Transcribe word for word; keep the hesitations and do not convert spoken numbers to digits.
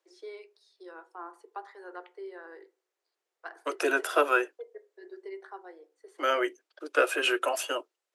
métier qui, euh, enfin, c'est pas très adapté. euh, bah, Au c'est pas très télétravail. adapté de, de télétravailler, c'est ça. Ben oui, tout à fait, je confirme.